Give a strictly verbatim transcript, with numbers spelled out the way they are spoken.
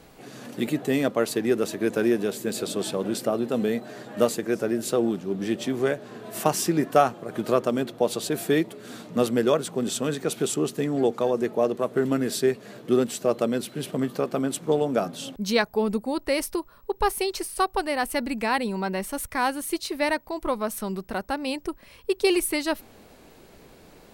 E que tem a parceria da Secretaria de Assistência Social do Estado e também da Secretaria de Saúde. O objetivo é facilitar para que o tratamento possa ser feito nas melhores condições e que as pessoas tenham um local adequado para permanecer durante os tratamentos, principalmente tratamentos prolongados. De acordo com o texto, o paciente só poderá se abrigar em uma dessas casas se tiver a comprovação do tratamento e que ele seja